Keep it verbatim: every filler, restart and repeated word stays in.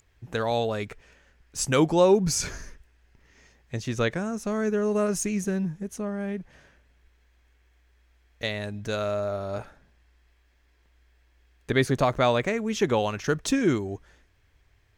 they're all like snow globes. And she's like, oh, sorry, they're a little out of season. It's all right. And uh, they basically talk about like, hey, we should go on a trip too.